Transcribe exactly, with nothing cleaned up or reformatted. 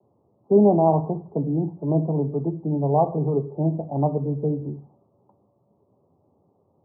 Gene analysis can be instrumental in predicting the likelihood of cancer and other diseases.